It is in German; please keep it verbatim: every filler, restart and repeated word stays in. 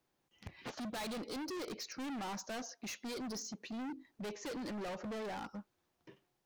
Die beiden Intel Extreme Masters gespielten Disziplinen wechselten im Laufe der Jahre.